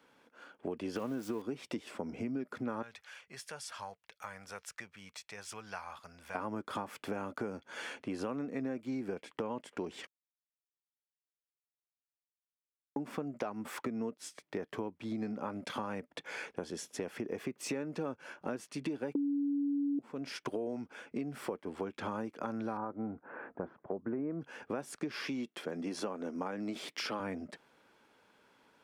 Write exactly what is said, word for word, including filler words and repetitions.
Wo die Sonne so richtig vom Himmel knallt, ist das Haupteinsatzgebiet der solaren Wärmekraftwerke. Die Sonnenenergie wird dort durch von Dampf genutzt, der Turbinen antreibt. Das ist sehr viel effizienter als die direkte von Strom in Photovoltaikanlagen. Das Problem, was geschieht, wenn die Sonne mal nicht scheint?